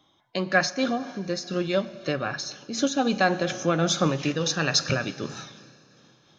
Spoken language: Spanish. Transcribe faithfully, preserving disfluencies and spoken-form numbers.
En castigo, destruyó Tebas y sus habitantes fueron sometidos a la esclavitud.